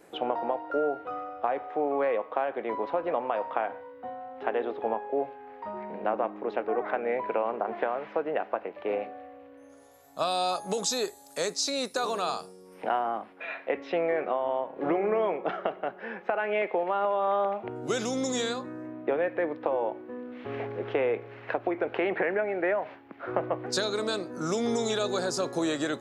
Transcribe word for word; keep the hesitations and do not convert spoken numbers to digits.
정말 고맙고, 와이프의 역할 그리고 서진 엄마 역할 잘해줘서 고맙고, 나도 앞으로 잘 노력하는 그런 남편 서진이 아빠 될게. 아, 뭐 혹시 애칭이 있다거나? 아, 애칭은 어 룽룽. 사랑해, 고마워. 왜 룽룽이에요? 연애 때부터 이렇게 갖고 있던 개인 별명인데요. 제가 그러면 룽룽이라고 해서 그 얘기를